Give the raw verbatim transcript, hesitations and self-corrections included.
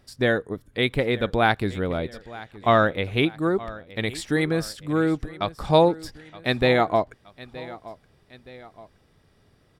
They're, A K A the Black Israelites, are a hate group, an extremist group, a cult, and they are, and they are, and they are.